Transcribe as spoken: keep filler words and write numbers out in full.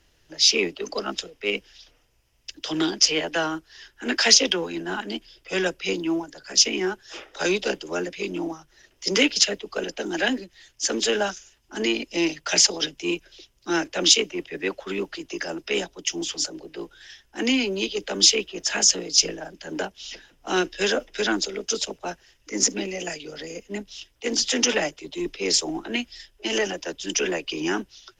시유도 고난도 배 돈아 제야다 하나 가셔도 있나 아니 별로 배용하다 가셔야 바위도 두발 배용하 진짜기 차도 걸었다가랑 섬줄라 아니 에 가서거디 아 담시디 베베 쿠리오키디 갈 배하고 중소상고도 아니 이게 담시기 차서에 제일 안단다 아 베란솔로 쫓아봐 댄스멜레라 요래 네 댄스 준줄라이도 배송 아니 멜레라다 준줄라게야